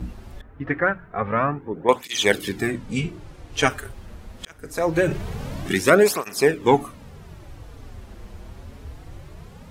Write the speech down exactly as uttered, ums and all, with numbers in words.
И така Авраам подготви жертвите и чака. Чака цял ден. При зале слънце Бог